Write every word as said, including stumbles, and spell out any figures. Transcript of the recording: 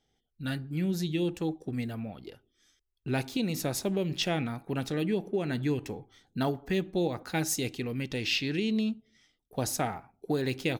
na nyuzi joto kumi na moja. Lakini saa saba mchana kunatarajiwa kuwa na joto na upepo wa kasi ya kilomita ishirini kwa saa kuelekea